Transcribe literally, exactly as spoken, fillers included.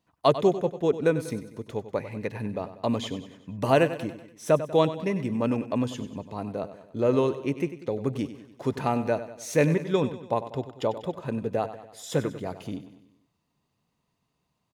ꯑꯇꯣꯞꯄ ꯄꯣꯠꯂꯝꯁꯤꯡ ꯄꯨꯊꯣꯛꯄ ꯍꯦꯟꯒꯠꯍꯟꯕ ꯑꯃꯁꯨꯡ ꯚꯥꯔꯠꯀꯤ ꯁꯕꯀꯟꯇꯤꯅꯦꯟꯠꯀꯤ ꯃꯅꯨꯡ ꯑꯃꯁꯨꯡ ꯃꯄꯥꯟꯗ ꯂꯂꯣꯜ ꯏꯇꯤꯛ ꯇꯧꯕꯒꯤ ꯈꯨꯠꯊꯥꯡꯗ ꯁꯦꯟꯃꯤꯠꯂꯣꯟ ꯄꯥꯛꯊꯣꯛ ꯆꯥꯎꯊꯣꯛꯍꯟꯕꯗ ꯁꯔꯨꯛ ꯌꯥꯈꯤ꯫